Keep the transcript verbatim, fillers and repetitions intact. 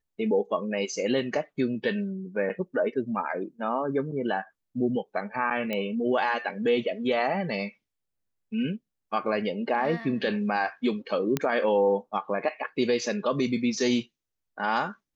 thì bộ phận này sẽ lên các chương trình về thúc đẩy thương mại, nó giống như là mua một tặng hai này, mua A tặng B giảm giá nè. Ừ. Hoặc là những cái chương À. trình mà dùng thử trial, hoặc là các activation có bê bê bê giê đó.